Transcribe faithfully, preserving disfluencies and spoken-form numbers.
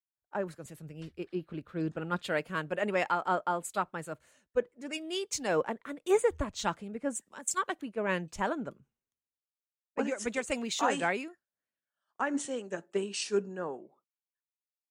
I was going to say something e- equally crude, but I'm not sure I can. But anyway, I'll, I'll I'll stop myself. But do they need to know? And and is it that shocking? Because it's not like we go around telling them. Well, but, you're, but you're saying we should, I, are you? I'm saying that they should know